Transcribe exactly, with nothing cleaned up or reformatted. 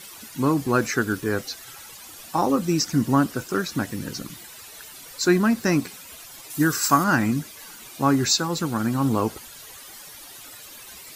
low blood sugar dips, all of these can blunt the thirst mechanism. So you might think you're fine while your cells are running on low